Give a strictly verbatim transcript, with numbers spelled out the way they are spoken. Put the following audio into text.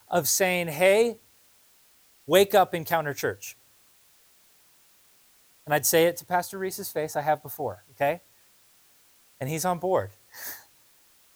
of saying, hey, wake up, Encounter Church. And I'd say it to Pastor Reese's face. I have before, okay? And he's on board.